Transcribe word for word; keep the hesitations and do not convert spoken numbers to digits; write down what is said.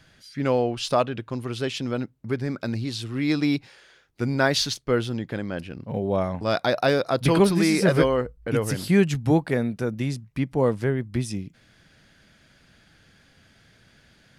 you know, started a conversation when, with him, and he's really the nicest person you can imagine. Oh wow! Like I, I, I totally adore, adore it's him. It's a huge book, and uh, these people are very busy.